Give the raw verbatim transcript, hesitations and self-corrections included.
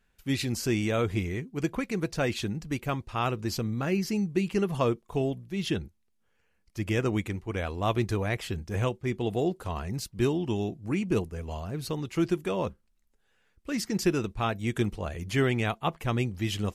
Vision C E O here with a quick invitation to become part of this amazing beacon of hope called Vision. Together we can put our love into action to help people of all kinds build or rebuild their lives on the truth of God. Please consider the part you can play during our upcoming Vision